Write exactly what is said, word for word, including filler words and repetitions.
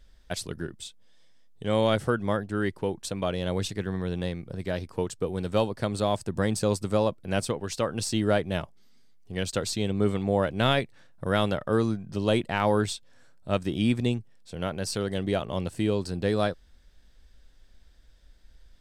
bachelor groups. You know, I've heard Mark Drury quote somebody, and I wish I could remember the name of the guy he quotes, but when the velvet comes off, the brain cells develop, and that's what we're starting to see right now. You're going to start seeing them moving more at night, around the early, the late hours of the evening, so they're not necessarily going to be out on the fields in daylight.